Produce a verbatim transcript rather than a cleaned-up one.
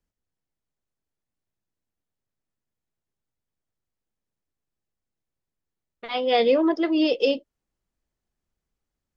मैं कह रही हूँ मतलब ये एक